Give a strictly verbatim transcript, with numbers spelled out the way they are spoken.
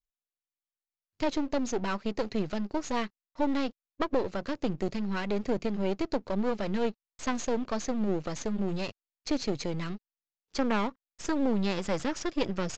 Theo Trung tâm Dự báo Khí tượng Thủy văn Quốc gia, hôm nay, Bắc Bộ và các tỉnh từ Thanh Hóa đến Thừa Thiên Huế tiếp tục có mưa vài nơi, sáng sớm có sương mù và sương mù nhẹ, trưa chiều trời nắng. Trong đó, sương mù nhẹ rải rác xuất hiện vào